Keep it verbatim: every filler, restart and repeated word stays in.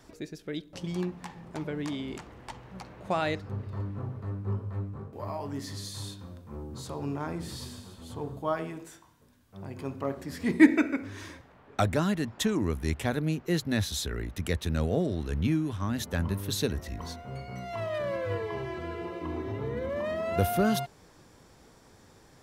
This is very clean and very quiet. Wow, this is so nice, so quiet. I can practice here. A guided tour of the Academy is necessary to get to know all the new high-standard facilities. The first